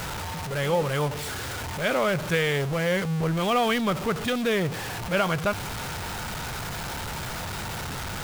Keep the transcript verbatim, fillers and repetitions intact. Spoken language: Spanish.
Bregó, bregó. Pero este, pues volvemos a lo mismo. Es cuestión de... Mira, me están...